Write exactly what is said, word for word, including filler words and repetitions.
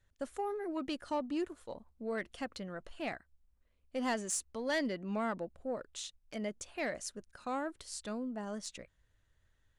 The former would be called beautiful were it kept in repair. It has a splendid marble porch and a terrace with carved stone balustrade.